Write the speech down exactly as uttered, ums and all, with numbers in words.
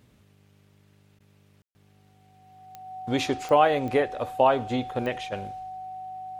We should try and get a five G connection.